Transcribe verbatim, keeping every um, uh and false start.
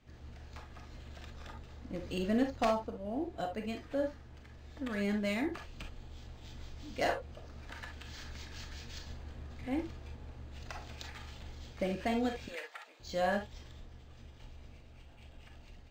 as even as possible up against the rim there. Go. Okay. Same thing with here. Just